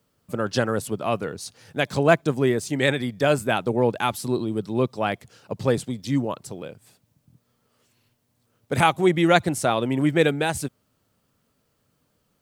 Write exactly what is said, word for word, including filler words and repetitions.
and are generous with others. And that collectively, as humanity does that, the world absolutely would look like a place we do want to live. But how can we be reconciled? I mean, we've made a mess of